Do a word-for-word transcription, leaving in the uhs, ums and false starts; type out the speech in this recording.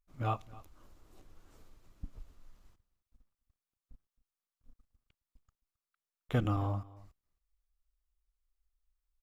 Ja. Genau.